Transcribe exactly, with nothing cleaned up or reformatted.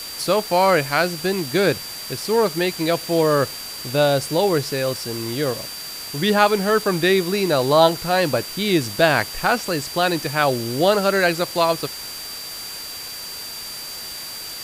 So far it has been good. It's sort of making up for the slower sales in Europe. We haven't heard from Dave Lee in a long time, but he is back. Tesla is planning to have one hundred exaflops of